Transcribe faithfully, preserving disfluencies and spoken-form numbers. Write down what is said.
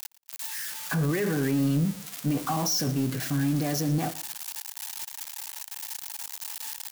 A riverine may also be defined as a network